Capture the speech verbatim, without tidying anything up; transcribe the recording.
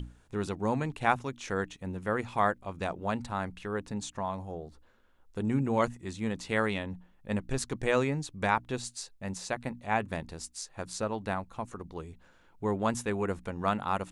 There is a Roman Catholic church in the very heart of that one-time Puritan stronghold. The New North is Unitarian, and Episcopalians, Baptists, and Second Adventists have settled down comfortably, where once they would have been run out of